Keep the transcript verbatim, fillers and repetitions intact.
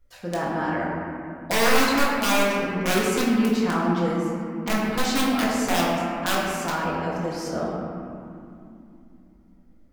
for that matter, always requires embracing new challenges and pushing ourselves outside of the zone.